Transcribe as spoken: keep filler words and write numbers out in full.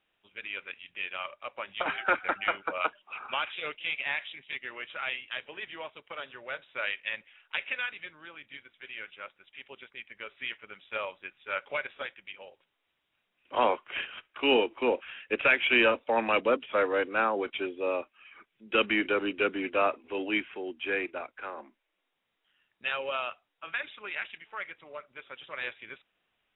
video that you did uh, up on YouTube with their new uh, Macho King action figure, which I, I believe you also put on your website. And I cannot even really do this video justice. People just need to go see it for themselves. It's uh, quite a sight to behold. Oh, cool, cool. It's actually up on my website right now, which is uh, w w w dot the lethal j dot com. Now, uh, eventually, actually, before I get to what this, I just want to ask you this